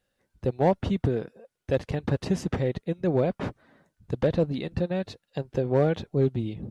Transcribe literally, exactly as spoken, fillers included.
The more people that can participate in the web, the better the Internet and the world will be.